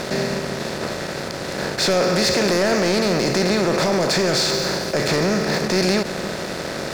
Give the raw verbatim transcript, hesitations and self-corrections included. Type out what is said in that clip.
Så vi skal lære meningen i det liv, der kommer til os at kende. Det liv,